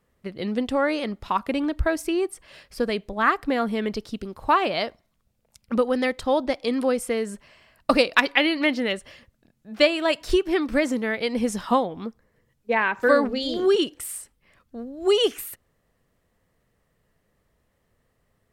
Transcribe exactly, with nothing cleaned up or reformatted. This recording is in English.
inventory and pocketing the proceeds. So they blackmail him into keeping quiet. But when they're told that invoices, okay, I, I didn't mention this. They like keep him prisoner in his home. Yeah, for, for weeks. Weeks. Weeks.